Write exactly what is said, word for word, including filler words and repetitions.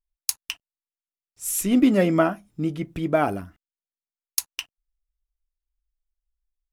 Simbi Nyaima nigi pi bala.